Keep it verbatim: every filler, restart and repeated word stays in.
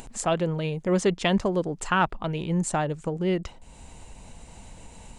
Suddenly, there was a gentle little tap on the inside of the lid.